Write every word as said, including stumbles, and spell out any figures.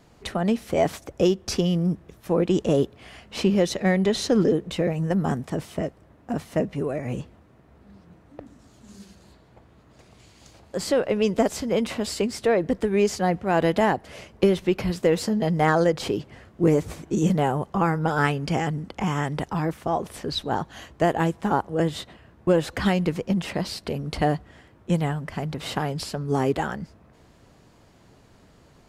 twenty-fifth, eighteen forty-eight. She has earned a salute during the month of, Fe of February. So, I mean, that's an interesting story, but the reason I brought it up is because there's an analogy with, you know, our mind and, and our faults as well that I thought was, was kind of interesting to, you know, kind of shine some light on.